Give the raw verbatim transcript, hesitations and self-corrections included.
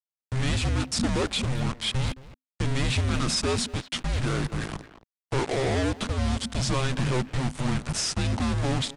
Measurement selection worksheet and measurement assessment tree diagram are all tools designed to help you avoid the single most